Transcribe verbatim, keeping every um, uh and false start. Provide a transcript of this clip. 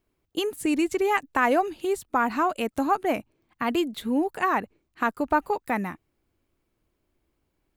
ᱤᱧ ᱥᱤᱨᱤᱡᱽ ᱨᱮᱭᱟᱜ ᱛᱟᱭᱚᱢ ᱦᱤᱸᱥ ᱯᱟᱲᱦᱟᱣ ᱮᱛᱚᱦᱚᱵ ᱨᱮ ᱟᱹᱰᱤ ᱡᱷᱩᱸᱠ ᱟᱨ ᱦᱟᱠᱚᱯᱟᱠᱚ ᱠᱟᱱᱟ !